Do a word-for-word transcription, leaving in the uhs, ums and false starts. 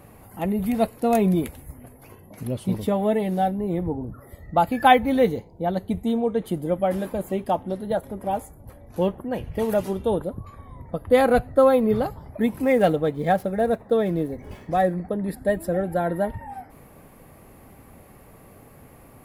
आणि जी रक्तवाहिनी आहे तिच्यावर येणार नाही हे बघून. बाकी कार्टिलेज आहे, याला कितीही मोठं छिद्र पाडलं कसंही कापलं तर जास्त त्रास होत नाही, तेवढ्या पुरतं होतं. फक्त या रक्तवाहिनीला प्रिक नाही झालं पाहिजे. ह्या सगळ्या रक्तवाहिनीज आहेत, बाहेरून पण दिसत आहेत सरळ जाड जाड.